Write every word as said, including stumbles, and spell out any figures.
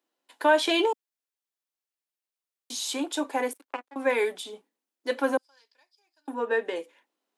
Que eu achei lindo. Gente, eu quero esse copo verde. Depois eu falei, pra que eu não vou beber?